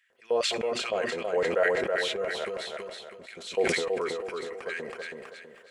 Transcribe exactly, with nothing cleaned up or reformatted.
He lost no time in going back to the consulting over